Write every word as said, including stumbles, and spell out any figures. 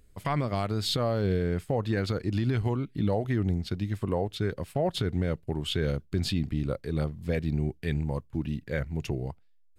Og fremadrettet, så øh, får de altså et lille hul i lovgivningen, så de kan få lov til at fortsætte med at producere benzinbiler, eller hvad de nu end måtte putte i af motorer.